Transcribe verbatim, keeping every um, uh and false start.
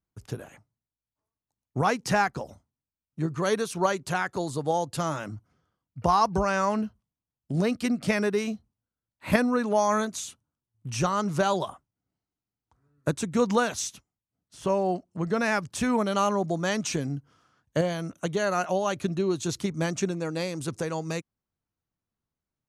today. Right tackle, your greatest right tackles of all time, Bob Brown, Lincoln Kennedy, Henry Lawrence, John Vella. That's a good list. So we're going to have two in an honorable mention. And again, I, all I can do is just keep mentioning their names if they don't make